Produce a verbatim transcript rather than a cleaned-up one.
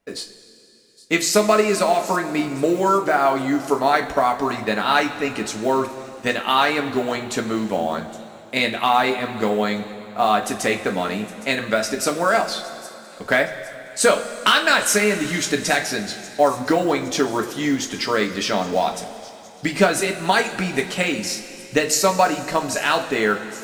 If somebody is offering me more value for my property than I think it's worth, then I am going to move on, and I am going uh, to take the money and invest it somewhere else. Okay? So I'm not saying the Houston Texans are going to refuse to trade Deshaun Watson, because it might be the case that somebody comes out there